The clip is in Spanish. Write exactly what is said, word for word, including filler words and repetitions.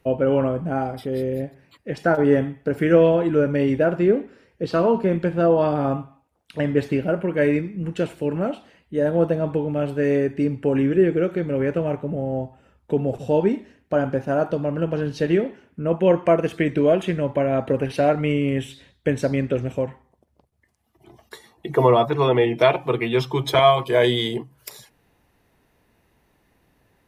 No, pero bueno, nada, que está bien. Prefiero, y lo de meditar, tío, es algo que he empezado a, a investigar porque hay muchas formas y ahora como tenga un poco más de tiempo libre, yo creo que me lo voy a tomar como, como hobby para empezar a tomármelo más en serio, no por parte espiritual, sino para procesar mis pensamientos mejor. ¿Y cómo lo haces lo de meditar? Porque yo he escuchado que hay